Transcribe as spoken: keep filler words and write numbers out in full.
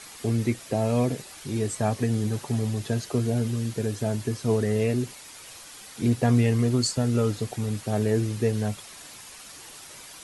un dictador y estaba aprendiendo como muchas cosas muy interesantes sobre él. Y también me gustan los documentales de